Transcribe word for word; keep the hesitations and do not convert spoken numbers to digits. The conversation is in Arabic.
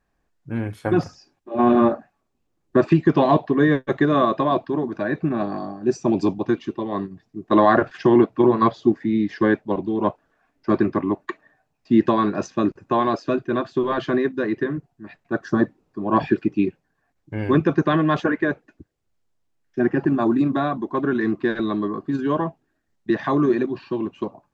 امم فهمت. بس آه، ففي قطاعات طولية كده تبع الطرق بتاعتنا لسه ما اتظبطتش طبعا. انت لو عارف شغل الطرق نفسه في شوية بردورة، شوية انترلوك، في طبعا الاسفلت. طبعا الاسفلت نفسه بقى عشان يبدأ يتم محتاج شوية مراحل كتير. امم وانت بتتعامل مع شركات، شركات المقاولين بقى بقدر الامكان لما بيبقى في زيارة بيحاولوا يقلبوا الشغل بسرعة.